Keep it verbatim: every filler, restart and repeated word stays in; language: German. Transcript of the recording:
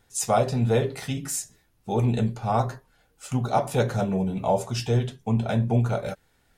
Zweiten Weltkriegs wurden im Park Flugabwehrkanonen aufgestellt und ein Bunker errichtet.